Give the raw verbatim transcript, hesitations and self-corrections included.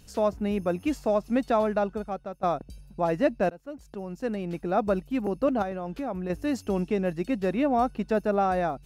Sauce नहीं बल्कि sauce में चावल डालकर खाता था। वाइजैक दरअसल स्टोन से नहीं निकला बल्कि वो तो डायनोंग के हमले से स्टोन की एनर्जी के जरिए वहाँ खींचा चला आया।